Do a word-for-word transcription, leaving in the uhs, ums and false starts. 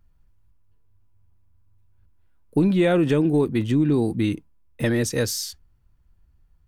Ƙungiyaaru janngowoɓe Julowooɓe M S S